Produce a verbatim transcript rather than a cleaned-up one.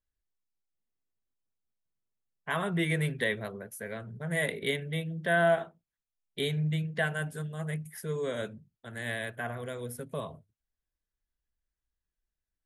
আমার বিগিনিংটাই ভালো লাগছে, কারণ মানে এন্ডিংটা এন্ডিং টানার জন্য অনেক কিছু আহ, মানে তাড়াহুড়া করছে তো।